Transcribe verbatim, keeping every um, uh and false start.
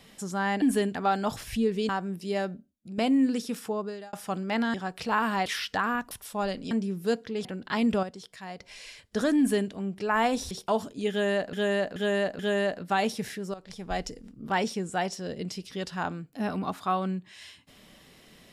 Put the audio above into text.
zu sein sind, aber noch viel weniger haben wir männliche Vorbilder von Männern, ihrer Klarheit stark voll in ihren, die Wirklichkeit und Eindeutigkeit drin sind und gleich auch ihre, ihre, ihre, ihre weiche, fürsorgliche, weiche Seite integriert haben, äh, um auf Frauen